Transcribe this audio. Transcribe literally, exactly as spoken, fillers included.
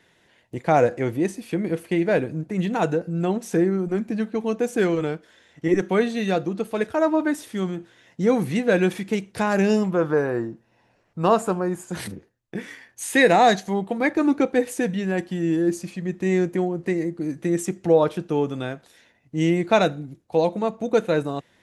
E, cara, eu vi esse filme, eu fiquei, velho, não entendi nada, não sei, não entendi o que aconteceu, né? E aí, depois de adulto, eu falei, cara, eu vou ver esse filme. E eu vi, velho, eu fiquei, caramba, velho. Nossa, mas será? Tipo, como é que eu nunca percebi, né, que esse filme tem, tem, um- tem, tem esse plot todo, né? E, cara, coloca uma pulga atrás da nossa.